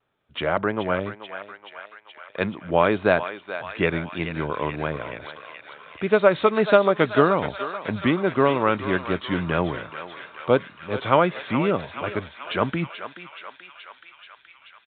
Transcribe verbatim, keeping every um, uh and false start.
jabbering away. And why is that getting in your own way, I ask? Because I suddenly sound like a girl, and being a girl around here gets you nowhere. But it's how I feel, like a jumpy